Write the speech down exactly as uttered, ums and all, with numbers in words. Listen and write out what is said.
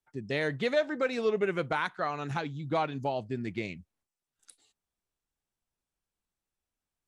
there. Give everybody a little bit of a background on how you got involved in the game.